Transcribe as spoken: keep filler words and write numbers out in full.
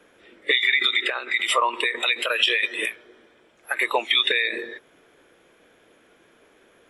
È il grido di tanti di fronte alle tragedie, anche compiute